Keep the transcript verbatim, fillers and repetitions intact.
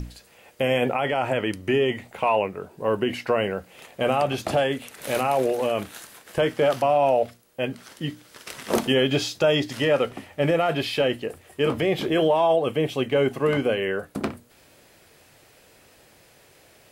And I gotta have a big colander or a big strainer, and I'll just take and I will um, take that ball, and you, yeah, it just stays together, and then I just shake it. It eventually, it'll all eventually go through there.